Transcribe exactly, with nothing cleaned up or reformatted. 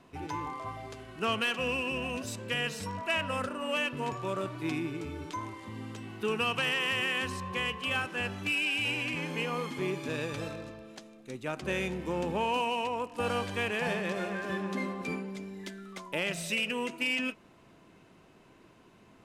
No me busques, te lo ruego por ti. Tú no ves que ya de ti me olvidé, que ya tengo otro querer. Es inútil